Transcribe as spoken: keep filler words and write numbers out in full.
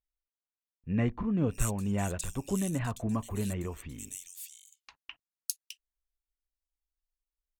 Naikuru nĩyo taũni ya gatatũ kũneneha kuma kũrĩ Nairobi.